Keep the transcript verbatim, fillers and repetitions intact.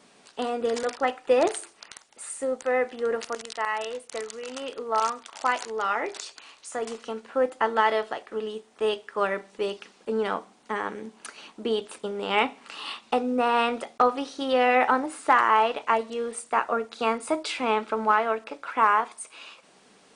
and they look like this. Super beautiful, you guys. They're really long, quite large, so you can put a lot of like really thick or big, you know, um, beads in there. And then over here on the side, I used that organza trim from Wild Orchid Crafts.